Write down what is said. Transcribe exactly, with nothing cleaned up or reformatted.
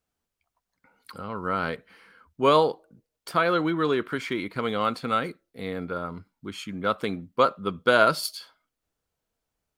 All right. Well, Tyler, we really appreciate you coming on tonight and um, wish you nothing but the best.